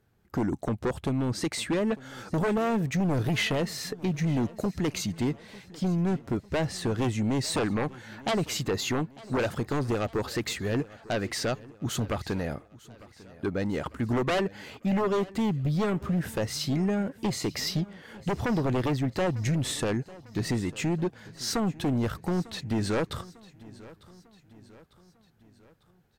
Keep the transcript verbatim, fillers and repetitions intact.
que le comportement sexuel relève d'une richesse et d'une complexité qui ne peut pas se résumer seulement à l'excitation ou à la fréquence des rapports sexuels avec sa ou son partenaire. De manière plus globale, il aurait été bien plus facile et sexy de prendre les résultats d'une seule de ces études sans tenir compte des autres,